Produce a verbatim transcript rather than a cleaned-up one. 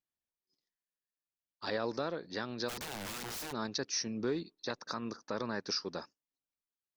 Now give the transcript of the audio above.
Аялдар жаңжалдын мааниsin анча түшүнбөй жаткандыктарын айтышууда.